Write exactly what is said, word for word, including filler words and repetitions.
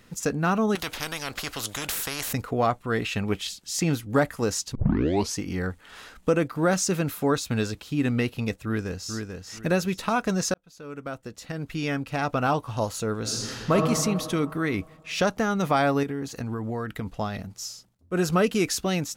It's that not only depending on people's good faith and cooperation, which seems reckless to Wolsey ear, but aggressive enforcement is a key to making it through this. Through this. And as we talk in this episode about the ten p.m. cap on alcohol service, Mikey seems to agree. Shut down the violators and reward compliance. But as Mikey explains,